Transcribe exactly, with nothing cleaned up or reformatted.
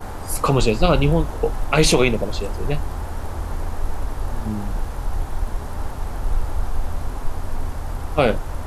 かもしれないです。だから日本と相性がいいのかもしれないですよね。うん、はい。